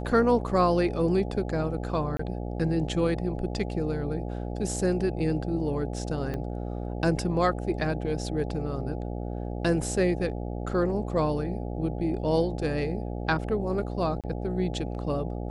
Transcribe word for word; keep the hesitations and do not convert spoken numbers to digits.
Colonel Crawley only took out a card, and enjoyed him particularly to send it in to Lord Steyne, and to mark the address written on it, and say that Colonel Crawley would be all day after one o'clock at the Regent Club,